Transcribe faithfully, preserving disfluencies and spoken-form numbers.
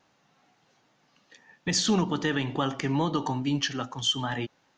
Nessuno poteva in qualche modo convincerlo a consumare